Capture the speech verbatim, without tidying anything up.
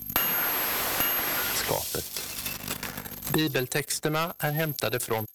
Skapet. Bibeltexterna är hämtade från